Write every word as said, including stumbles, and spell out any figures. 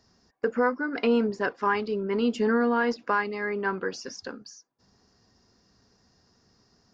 The program aims at finding many generalized binary number systems.